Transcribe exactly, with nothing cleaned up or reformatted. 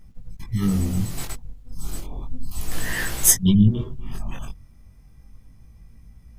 Hum, sim.